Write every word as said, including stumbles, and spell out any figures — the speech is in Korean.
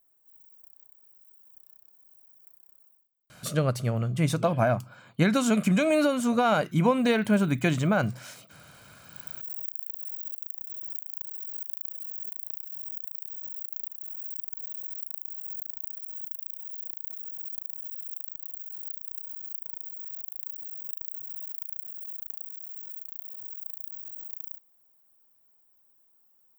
신전 같은 경우는 좀 있었다고 봐요. 예를 들어서 저는 김정민 선수가 이번 대회를 통해서 느껴지지만